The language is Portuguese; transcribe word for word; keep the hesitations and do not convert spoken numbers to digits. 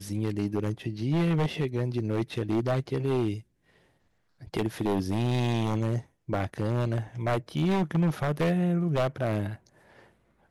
ali durante o dia e vai chegando de noite ali, dá aquele aquele friozinho, né? Bacana. Mas aqui o que não falta é lugar pra